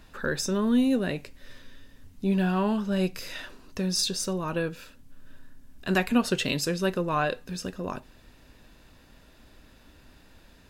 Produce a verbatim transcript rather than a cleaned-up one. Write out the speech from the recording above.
personally. Like, you know, like there's just a lot of, and that can also change. There's like a lot, there's like a lot.